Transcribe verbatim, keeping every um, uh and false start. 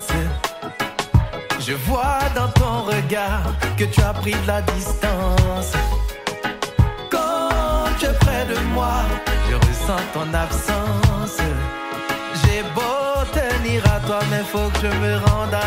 Je vois dans ton regard que tu as pris de la distance. Quand tu es près de moi, je ressens ton absence. J'ai beau tenir à toi, mais faut que je me rende à